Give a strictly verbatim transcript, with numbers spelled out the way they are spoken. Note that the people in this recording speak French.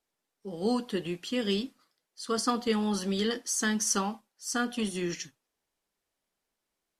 Route du Pierry, soixante et onze mille cinq cents Saint-Usuge